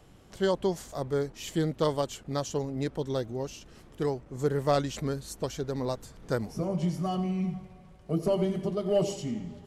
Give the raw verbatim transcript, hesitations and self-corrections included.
Patriotów, aby świętować naszą niepodległość, którą wyrwaliśmy sto siedem lat temu. Są dziś z nami ojcowie niepodległości.